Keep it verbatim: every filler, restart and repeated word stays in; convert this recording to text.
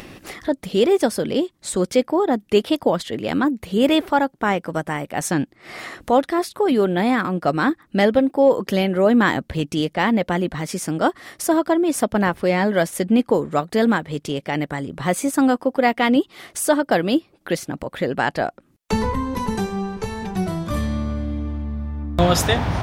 र धेरै जसोले सोचेको र देखेको अस्ट्रेलियामा धेरै फरक पाएको बताएका छन्। पोडकास्टको यो नयाँ अङ्कमा मेलबर्नको ग्लेनरोयमा भेटिएका नेपाली भाषीसँग सहकर्मी सपना फुयाल र सिडनीको रकडेलमा भेटिएका नेपाली भाषीसँगको कुराकानी सहकर्मी कृष्ण पोखरेलबाट। नमस्ते,